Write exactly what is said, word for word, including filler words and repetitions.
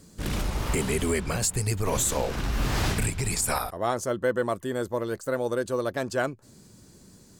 El héroe más tenebroso regresa. Avanza el Pepe Martínez por el extremo derecho de la cancha.